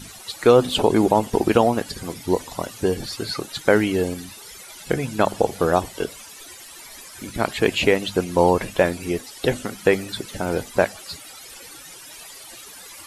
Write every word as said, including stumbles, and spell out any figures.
It's good, it's what we want, but we don't want it to kind of look like this. This looks very, um, very not what we're after. You can actually change the mode down here to different things which kind of affect